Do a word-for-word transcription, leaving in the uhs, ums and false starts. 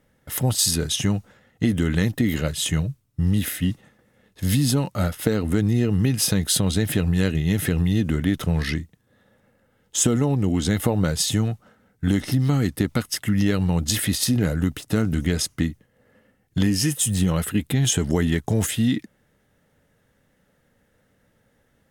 francisation et de l'intégration, M I F I, visant à faire venir mille cinq cents infirmières et infirmiers de l'étranger. Selon nos informations, le climat était particulièrement difficile à l'hôpital de Gaspé. Les étudiants africains se voyaient confier